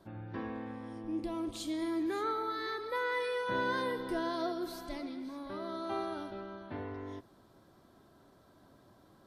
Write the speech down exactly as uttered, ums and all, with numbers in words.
Don't you know I'm not your ghost anymore?